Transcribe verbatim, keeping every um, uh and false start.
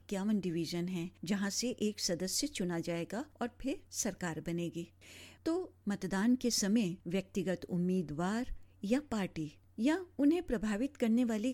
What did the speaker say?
इक्यावन डिवीजन हैं जहां से एक सदस्य चुना जाएगा और फिर सरकार बनेगी। तो मतदान के समय व्यक्तिगत उम्मीदवार या पार्टी या उन्हें प्रभावित करने वाली